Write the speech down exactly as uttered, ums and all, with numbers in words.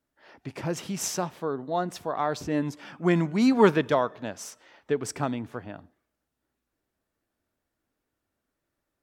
because he suffered once for our sins when we were the darkness that was coming for him.